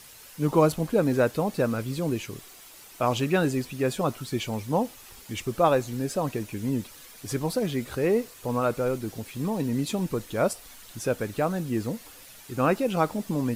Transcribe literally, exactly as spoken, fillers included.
ne correspond plus à mes attentes et à ma vision des choses. Alors j'ai bien des explications à tous ces changements, mais je peux pas résumer ça en quelques minutes. Et c'est pour ça que j'ai créé, pendant la période de confinement, une émission de podcast qui s'appelle Carnet de liaison, et dans laquelle je raconte mon métier.